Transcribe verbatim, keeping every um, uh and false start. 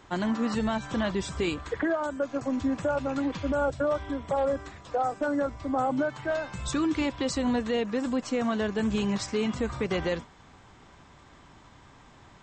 Anın hücum astına düştü. İki andaki kundita anın üstüne çok yüzbavit şahsen yazısı Muhammed'e. Şun keyipleşimizde biz bu temalardan genişleyin töhbet eder.